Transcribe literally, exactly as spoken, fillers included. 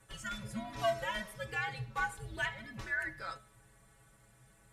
Isang Zumba dance na galing pa sa Latin America.